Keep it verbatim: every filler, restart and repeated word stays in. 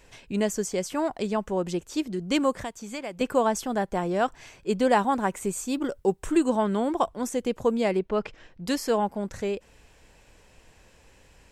Une association ayant pour objectif de démocratiser la décoration d'intérieur et de la rendre accessible au plus grand nombre. On s'était promis à l'époque de se rencontrer